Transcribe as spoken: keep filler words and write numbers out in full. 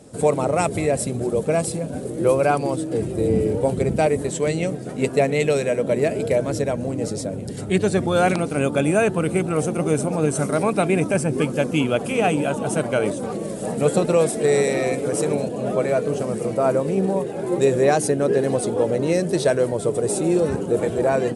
De forma rápida, sin burocracia, logramos este, concretar este sueño y este anhelo de la localidad y que además era muy necesario. ¿Esto se puede dar en otras localidades? Por ejemplo, nosotros que somos de San Ramón también está esa expectativa. ¿Qué hay acerca de eso? Nosotros, eh, recién un, un colega tuyo me preguntaba lo mismo, desde A C E no tenemos inconvenientes, ya lo hemos ofrecido, dependerá de